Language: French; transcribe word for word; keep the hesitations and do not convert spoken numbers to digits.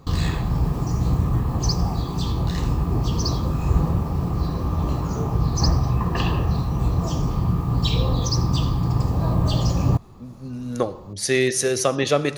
Non, c'est c'est ça m'est jamais